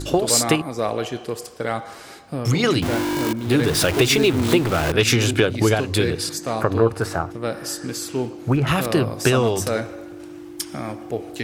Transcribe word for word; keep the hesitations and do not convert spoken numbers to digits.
whole state really do this. Like, they shouldn't even think about it. They should just be like, we got to do this from north to south. We have to build